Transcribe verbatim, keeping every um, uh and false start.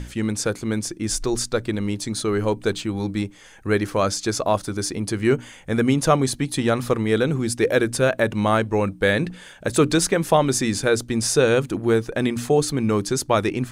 Human Settlements is still stuck in a meeting, so we hope that you will be ready for us just after this interview. In the meantime, we speak to Jan Vermeulen, who is the editor at My Broadband. Uh, so Dis-Chem Pharmacies has been served with an enforcement notice by the